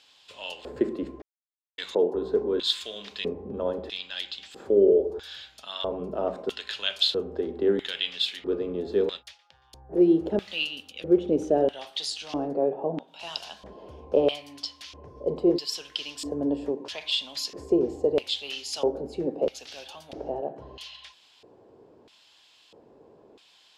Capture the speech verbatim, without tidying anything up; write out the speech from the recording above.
of fifty holders that was formed in nineteen eighty-four um, after the collapse of the dairy goat industry within New Zealand. The company originally started off just drying goat whole milk powder, and in terms of sort of getting some initial traction or success, it actually sold consumer packs of goat whole milk powder.